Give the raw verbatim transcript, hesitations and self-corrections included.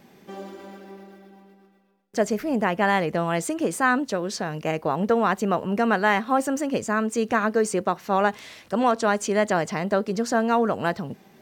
再次歡迎大家咧嚟到我哋星期三早上嘅廣東話節目。咁今日咧開心星期三之家居小百科咧，咁我再次咧就係請到建築商歐龍咧同